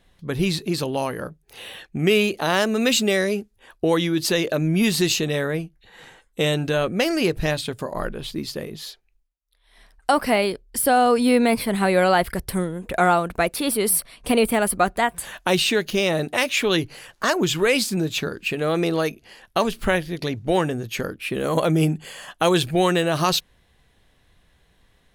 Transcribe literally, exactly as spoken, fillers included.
but he's he's a lawyer. Me, I'm a missionary, or you would say a musicianary, and uh, mainly a pastor for artists these days. Okay, so you mentioned how your life got turned around by Jesus. Can you tell us about that? I sure can. Actually, I was raised in the church, you know. I mean, like, I was practically born in the church, you know. I mean, I was born in a hospital.